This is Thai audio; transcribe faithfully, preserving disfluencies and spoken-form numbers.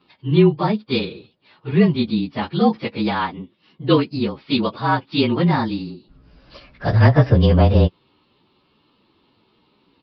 New Bike Day เรื่องดีๆจากโลกจักรยานโดยเอี่ยวศิวภาคเจียนวนาลีขอต้อนรับเข้าสู่ New Bike Day